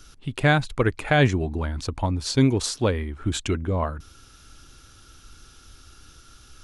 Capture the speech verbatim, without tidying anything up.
He cast but a casual glance upon the single slave who stood guard.